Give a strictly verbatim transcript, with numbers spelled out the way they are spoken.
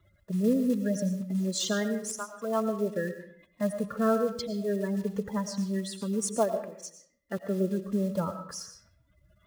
The moon had risen and was shining softly on the river as the crowded tender landed the passengers from the Spartacus at the Liverpool docks.